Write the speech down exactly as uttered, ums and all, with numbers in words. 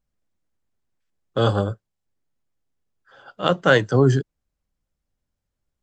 Aham. Ah, tá. Então, eu já-